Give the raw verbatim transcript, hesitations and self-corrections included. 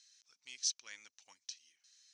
Let me explain the point to you.